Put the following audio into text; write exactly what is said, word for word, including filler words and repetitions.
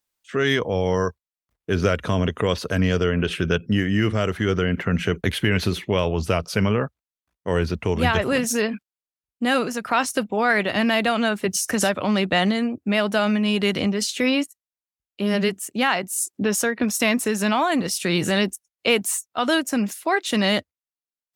industry, or is that common across any other industry that you, you've had a few other internship experiences as well? Was that similar, or is it totally yeah, different? Yeah, it was, uh, no, it was across the board. And I don't know if it's because I've only been in male-dominated industries. And it's, yeah, it's the circumstances in all industries. And it's, it's, although it's unfortunate,